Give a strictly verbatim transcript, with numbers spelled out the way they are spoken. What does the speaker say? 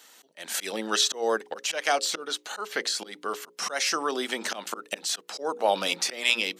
and feeling restored, or check out Serta's Perfect Sleeper for pressure-relieving comfort and support while maintaining a